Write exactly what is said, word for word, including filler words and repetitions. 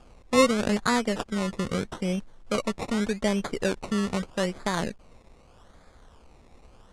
Later, in August nineteen eighteen, it extended them to eighteen and thirty-five.